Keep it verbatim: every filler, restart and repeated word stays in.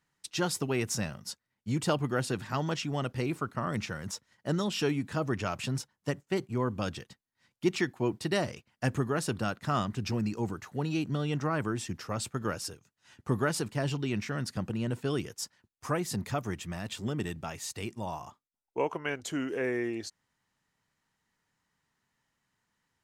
It's just the way it sounds. You tell Progressive how much you want to pay for car insurance, and they'll show you coverage options that fit your budget. Get your quote today at Progressive dot com to join the over twenty-eight million drivers who trust Progressive. Progressive Casualty Insurance Company and Affiliates. Price and coverage match limited by state law. Welcome into a